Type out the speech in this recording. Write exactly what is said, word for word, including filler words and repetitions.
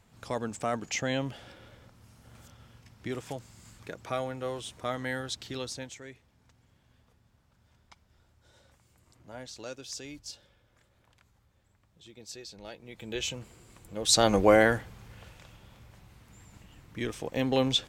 Carbon fiber trim. Beautiful. Got power windows, power mirrors, keyless entry. Nice leather seats. As you can see, it's in light new condition. No sign of wear. Beautiful emblems.